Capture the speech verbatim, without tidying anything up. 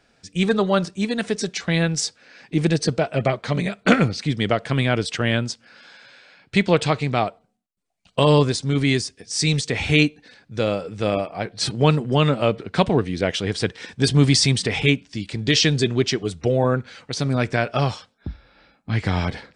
Even the ones, even if it's a trans, even if it's about, about coming out, excuse me, about coming out as trans, people are talking about, oh, this movie is, it seems to hate the, the, uh, one, one, uh, a couple reviews actually have said this movie seems to hate the conditions in which it was born or something like that. Oh my God.